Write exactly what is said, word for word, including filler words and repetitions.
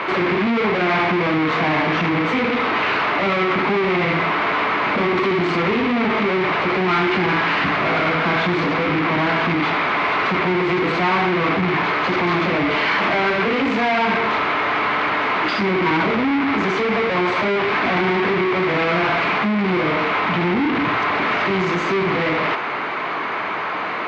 Zasedbe